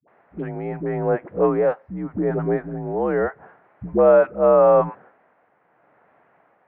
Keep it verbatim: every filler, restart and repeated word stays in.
like me and being like, oh yes, you would be an amazing lawyer, but um,